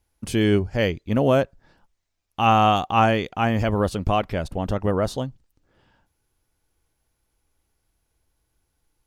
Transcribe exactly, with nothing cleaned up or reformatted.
to, hey, you know what? Uh, I I have a wrestling podcast. Want to talk about wrestling?